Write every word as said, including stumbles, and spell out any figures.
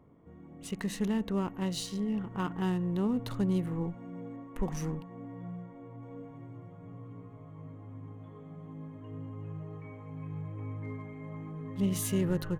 c'est que cela doit agir à un autre niveau pour vous. Laissez votre